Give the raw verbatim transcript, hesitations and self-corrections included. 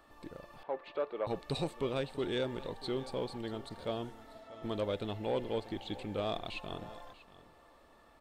der Hauptstadt oder Hauptdorfbereich wohl eher, mit Auktionshaus und dem ganzen Kram. Wenn man da weiter nach Norden rausgeht, steht schon da Aschran.